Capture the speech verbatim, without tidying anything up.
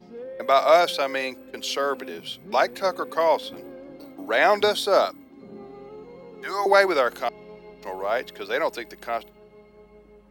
And by us, I mean conservatives, like Tucker Carlson, round us up, do away with our constitutional rights because they don't think the Constitution